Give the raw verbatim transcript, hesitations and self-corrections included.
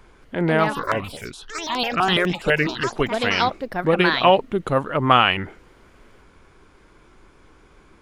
And now, and now for adjectives. I am, I am Freddy the Quick Fan, but it ought to cover but a mine. It ought to cover a mine.